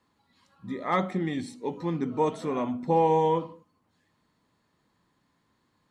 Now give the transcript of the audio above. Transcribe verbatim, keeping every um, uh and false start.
The alchemist opened the bottle and poured